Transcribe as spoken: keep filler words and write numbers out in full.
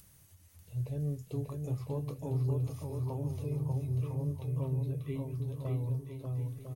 He then took a photo of the fountain in front of the Eiffel Tower.